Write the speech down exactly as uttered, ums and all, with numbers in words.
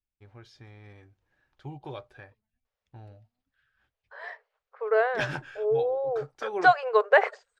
훨씬 좋을 것 같아. 어. 그래. 뭐 오, 극적으로 극적인 건데?